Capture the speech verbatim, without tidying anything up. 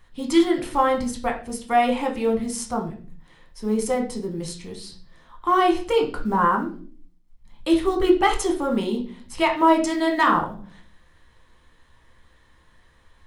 He didn't find his breakfast very heavy on his stomach, so he said to the mistress, "I think, ma'am, it will be better for me to get my dinner now."